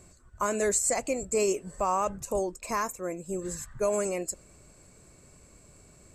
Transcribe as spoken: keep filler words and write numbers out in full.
On their second date, Bob told Catherine he was going into